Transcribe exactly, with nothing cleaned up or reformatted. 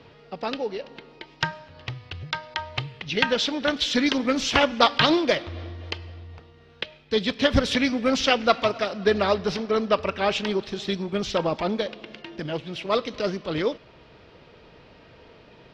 अपंग हो गया। जे दसम ग्रंथ श्री गुरु ग्रंथ साहब का अंग है तो जिथे फिर श्री गुरु ग्रंथ साहब का प्रका दे नाल दसम ग्रंथ का प्रकाश नहीं, उत्थे श्री गुरु ग्रंथ साहब अपंग है। तो मैं उस दिन सवाल किया, भले हो